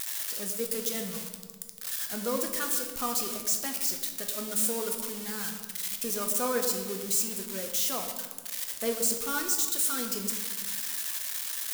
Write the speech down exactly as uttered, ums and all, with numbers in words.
as Vicar-General, and though the Catholic party expected that on the fall of Queen Anne his authority would receive a great shock, they were surprised to find him